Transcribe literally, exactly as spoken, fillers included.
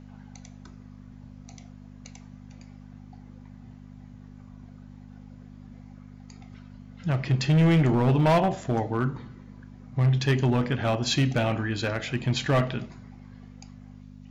Now, continuing to roll the model forward, I'm going to take a look at how the seat boundary is actually constructed.